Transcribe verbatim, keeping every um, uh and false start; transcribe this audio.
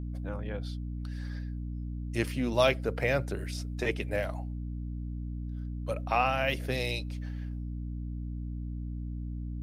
Hell yes. If you like the Panthers, take it now. But I think